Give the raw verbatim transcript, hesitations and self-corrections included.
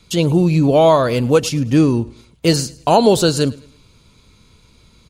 who you are and what you do is almost as important